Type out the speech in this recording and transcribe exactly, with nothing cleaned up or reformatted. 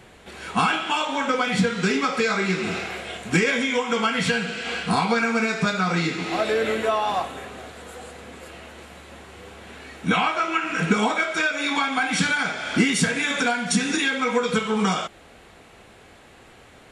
ആത്മാവ് കൊണ്ട് മനുഷ്യൻ ദൈവത്തെ അറിയുന്നു, ദേഹി കൊണ്ട് മനുഷ്യൻ അവനവനെ തന്നെ അറിയുന്നു. ലോകം ലോകത്തെ അറിയുവാൻ മനുഷ്യന് ഈ ശരീരത്തിൽ അഞ്ചിന്ദ്രിയങ്ങൾ കൊടുത്തിട്ടുണ്ട്.